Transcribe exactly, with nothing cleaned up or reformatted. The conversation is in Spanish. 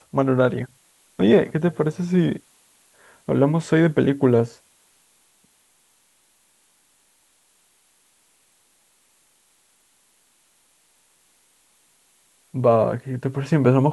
Mal horario. Oye, ¿qué te parece si hablamos hoy de películas? Va, ¿qué te parece si empezamos